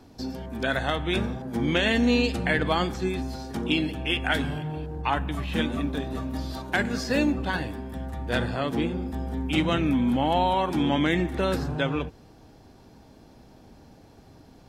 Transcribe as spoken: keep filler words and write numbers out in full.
There have been many advances in A I, artificial intelligence. At the same time, there have been even more momentous developments.